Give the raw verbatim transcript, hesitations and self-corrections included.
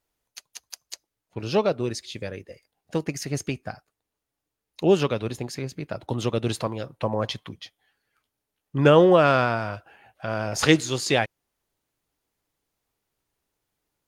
Foram os jogadores que tiveram a ideia. Então tem que ser respeitado. Os jogadores têm que ser respeitados, quando os jogadores tomam, tomam atitude. Não a, as redes sociais.